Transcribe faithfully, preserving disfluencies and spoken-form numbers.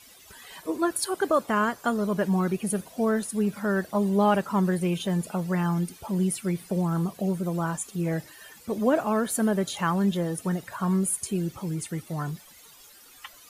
Let's talk about that a little bit more because, of course, we've heard a lot of conversations around police reform over the last year. But what are some of the challenges when it comes to police reform?